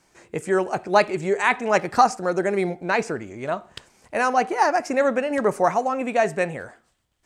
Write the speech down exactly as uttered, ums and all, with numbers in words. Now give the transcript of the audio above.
If you're like, if you're acting like a customer, they're going to be nicer to you, you know? And I'm like, yeah, I've actually never been in here before. How long have you guys been here?